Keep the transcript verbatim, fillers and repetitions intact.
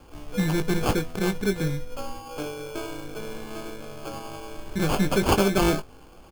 Viver para o seu próprio bem. Eu sinto saudade.